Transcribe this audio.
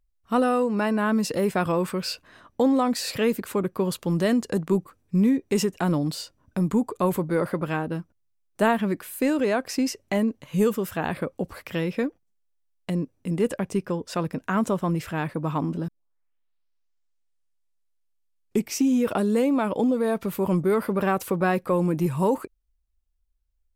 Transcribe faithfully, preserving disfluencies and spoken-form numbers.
Hallo, mijn naam is Eva Rovers. Onlangs schreef ik voor de Correspondent het boek Nu is het aan ons. Een boek over burgerberaden. Daar heb ik veel reacties en heel veel vragen op gekregen. En in dit artikel zal ik een aantal van die vragen behandelen. Ik zie hier alleen maar onderwerpen voor een burgerberaad voorbij komen die hoog